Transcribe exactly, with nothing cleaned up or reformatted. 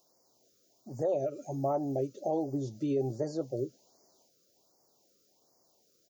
There a man might always be invisible.